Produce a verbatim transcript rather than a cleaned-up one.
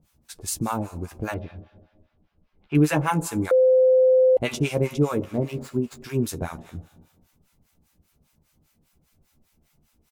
to smile with pleasure. He was a handsome young man, and she had enjoyed many sweet dreams about him.